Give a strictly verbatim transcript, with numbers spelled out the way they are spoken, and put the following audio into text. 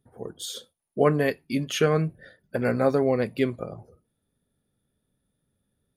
ports, one at Incheon and another one at Gimpo.